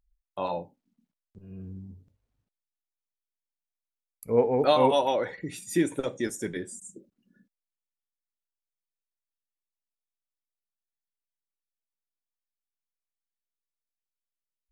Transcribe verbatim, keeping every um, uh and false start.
اه Mm. Oh, oh, اه oh. اه اه she's not used to this.